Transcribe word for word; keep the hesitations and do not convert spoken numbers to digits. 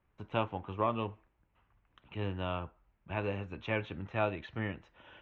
the tough one, because Rondo can uh, have that has that championship mentality experience.